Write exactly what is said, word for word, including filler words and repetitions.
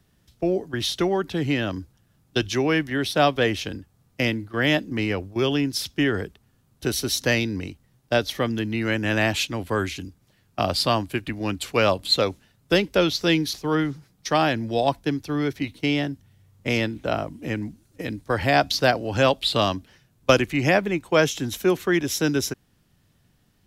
For, restore to him the joy of your salvation, and grant me a willing spirit to sustain me. That's from the New International Version, uh, Psalm fifty-one twelve. So think those things through. Try and walk them through if you can, and uh, and and perhaps that will help some. But if you have any questions, feel free to send us